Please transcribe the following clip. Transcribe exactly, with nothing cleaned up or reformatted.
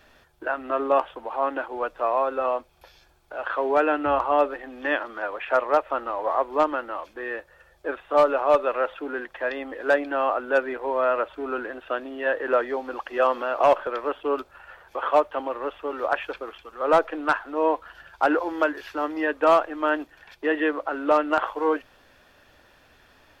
لأن الله سبحانه وتعالى خولنا هذه النعمة وشرفنا وعظمنا بإرسال هذا الرسول الكريم إلينا الذي هو رسول الإنسانية إلى يوم القيامة، آخر الرسل وخاتم الرسل وأشرف الرسل. ولكن نحن الأمة الإسلامية دائما يجب أن لا نخرج